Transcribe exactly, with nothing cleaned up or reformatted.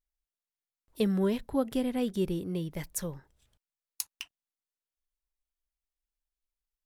ĩmwe kuongerera igĩrĩ nĩ ithatũ.